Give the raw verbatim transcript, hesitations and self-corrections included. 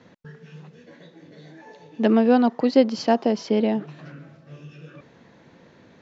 домовенок кузя десятая серия